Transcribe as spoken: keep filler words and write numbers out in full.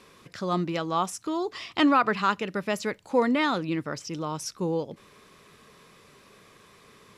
Columbia Law School, and Robert Hockett, a professor at Cornell University Law School.